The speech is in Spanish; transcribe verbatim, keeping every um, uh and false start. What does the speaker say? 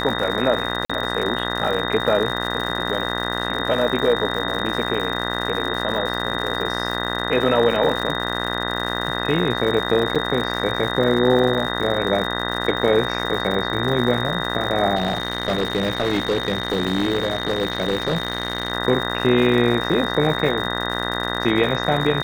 comprarme las Arceus, a ver qué tal, porque pues bueno, si un fanático de Pokémon dice que, que le gusta más, entonces es una buena voz, ¿no? Sí, sobre todo que pues ese juego, la verdad, te puedes, o sea, es muy bueno para cuando tienes algo de tiempo libre, aprovechar eso, porque sí, es como que si bien está ambientado